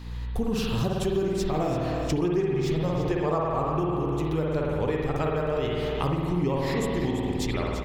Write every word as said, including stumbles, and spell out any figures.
কোনো সাহায্যকারী ছাড়া চোরেদের নিশানা হতে পারা পাণ্ডব বর্জিত একটা ঘরে থাকার ব্যাপারে আমি খুবই অস্বস্তি বোধ করছিলাম।